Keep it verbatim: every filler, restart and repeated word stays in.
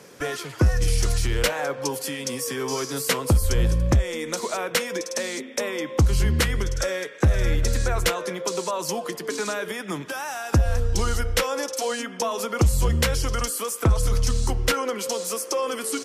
вечер. Еще вчера я был в тени, сегодня солнце светит. Эй, нахуй обиды, эй, эй, покажи прибыль, эй, эй. Я тебя знал, ты не подавал звук, и теперь ты на видном. Луи Виттон, я твой ебал, заберу свой кэш, уберусь в астрал. Что хочу, куплю, нам лишь мод за сто, но ведь суть